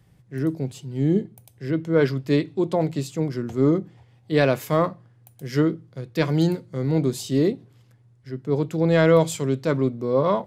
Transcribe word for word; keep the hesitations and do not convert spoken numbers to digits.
Je continue. Je peux ajouter autant de questions que je le veux. Et à la fin, je euh, termine euh, mon dossier. Je peux retourner alors sur le tableau de bord.